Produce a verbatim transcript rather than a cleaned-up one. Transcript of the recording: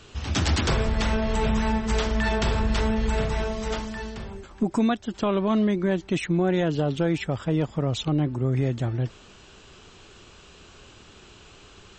حکومت طالبان میگوید که شماری از اعضای شاخه خراسان گروهی دولت